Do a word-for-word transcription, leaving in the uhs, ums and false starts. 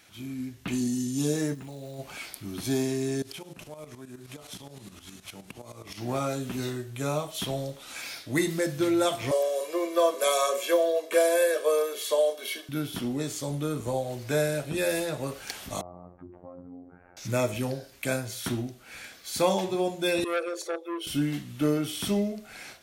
du pays aimant. Nous étions trois joyeux garçons, nous étions trois joyeux garçons. Oui, mais de l'argent, nous n'en avions guère, sans dessus, dessous et sans devant, derrière. Ah, nous n'avions qu'un sou, sans devant, derrière et sans dessus, dessous.